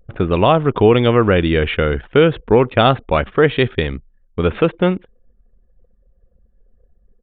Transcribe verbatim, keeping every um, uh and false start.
to the live recording of a radio show first broadcast by Fresh F M with assistance